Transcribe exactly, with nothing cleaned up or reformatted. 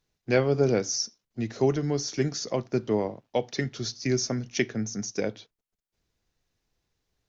Nevertheless, Nicodemus slinks out the door, opting to steal some chickens instead.